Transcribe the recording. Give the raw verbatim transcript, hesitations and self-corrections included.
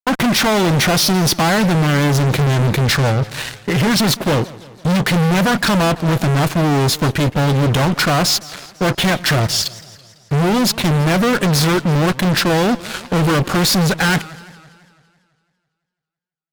more control in Trust and Inspire than there is in Command and Control. Here's his quote. You can never come up with enough rules for people you don't trust or can't trust. Rules can never exert more control over a person's act